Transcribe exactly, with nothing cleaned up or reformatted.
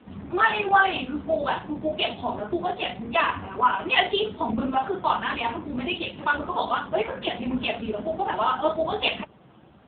ไม่เว้ยคือกูอ่ะคือกูเก็บของแล้วกูก็เก็บทุกอย่างแล้วว่าเนี่ยที่ของมึงแล้วคือก่อนหน้านี้มันกูไม่ได้เก็บใช่ป่ะมันก็บอกว่าเฮ้ยมึงเก็บดิมึงเก็บดิแล้วกูก็แบบว่าเออกูก็เก็บ